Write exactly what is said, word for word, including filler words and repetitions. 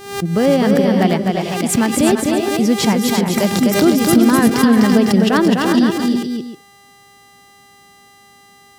бэнг и так далее. И смотреть, изучать, какие студии снимают именно в этих жанрах и